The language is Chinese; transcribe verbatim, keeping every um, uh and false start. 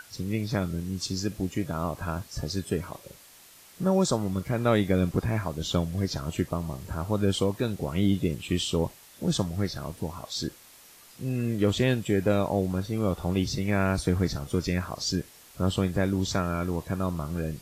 情境下呢，你其实不去打扰他才是最好的。那为什么我们看到一个人不太好的时候，我们会想要去帮忙他，或者说更广义一点去说，为什么会想要做好事？嗯，有些人觉得哦，我们是因为有同理心啊，所以会想做这件好事。然后说你在路上啊，如果看到盲人，